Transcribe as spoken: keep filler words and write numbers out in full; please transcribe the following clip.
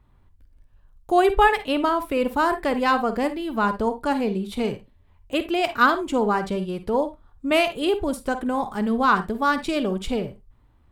કોઈ પણ એમાં ફેરફાર કર્યા વગરની વાતો કહેલી છે. એટલે આમ જોવા જઈએ તો મેં એ પુસ્તકનો અનુવાદ વાંચેલો છે.